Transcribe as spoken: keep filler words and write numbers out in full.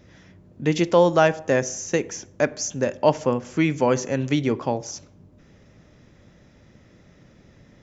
Digital Life tests six apps that offer free voice and video calls.